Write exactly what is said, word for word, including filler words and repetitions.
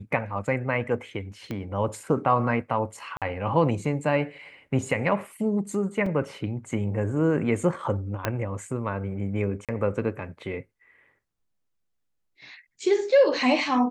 刚好在那一个天气，然后吃到那一道菜，然后你现在你想要复制这样的情景，可是也是很难了，是吗？你你你有这样的这个感觉？其实就还好，